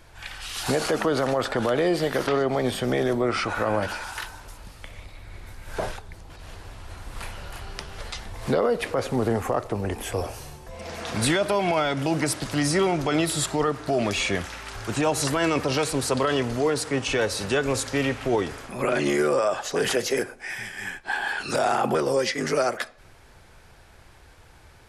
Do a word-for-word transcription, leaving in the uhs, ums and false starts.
Нет такой заморской болезни, которую мы не сумели бы расшифровать. Давайте посмотрим фактом в лицо. девятого мая был госпитализирован в больницу скорой помощи. Потерял сознание на торжественном собрании в воинской части. Диагноз перепой. Вранье, слышите? Да, было очень жарко.